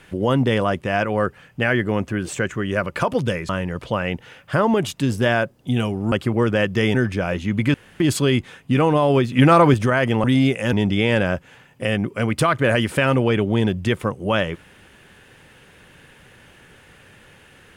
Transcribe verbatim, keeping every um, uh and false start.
one day like that, or now you're going through the stretch where you have a couple days or playing. How much does that, you know, like you were that day, energize you? Because obviously you don't always, you're not always dragging Lee and Indiana, and and we talked about how you found a way to win a different way.